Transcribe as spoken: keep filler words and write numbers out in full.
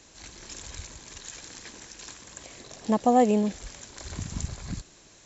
наполовину